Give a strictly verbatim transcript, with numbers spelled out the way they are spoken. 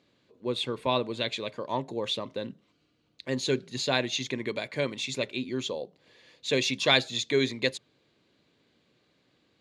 was her father was actually like her uncle or something. And so decided she's going to go back home, and she's like eight years old. So she tries to just goes and gets